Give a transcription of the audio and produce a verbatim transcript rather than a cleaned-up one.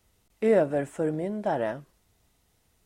överförmyndare